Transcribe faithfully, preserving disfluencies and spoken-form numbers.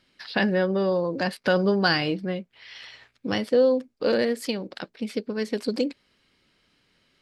fazendo, gastando mais, né? Mas eu, eu, assim, a princípio vai ser tudo em